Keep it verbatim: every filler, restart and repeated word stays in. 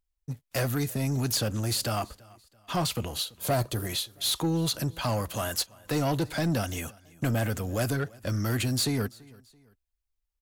everything would suddenly stop. Hospitals, factories, schools, and power plants, they all depend on you, no matter the weather, emergency, or